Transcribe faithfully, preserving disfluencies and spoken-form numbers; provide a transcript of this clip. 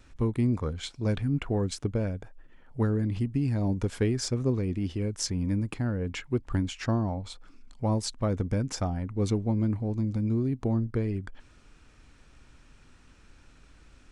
Bogue-English led him towards the bed, wherein he beheld the face of the lady he had seen in the carriage with Prince Charles, whilst by the bedside was a woman holding the newly born babe.